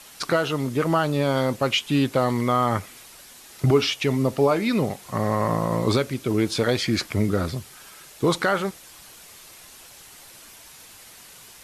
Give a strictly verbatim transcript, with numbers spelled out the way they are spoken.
Скажем, Германия почти там на больше, чем наполовину э, запитывается российским газом, то, скажем,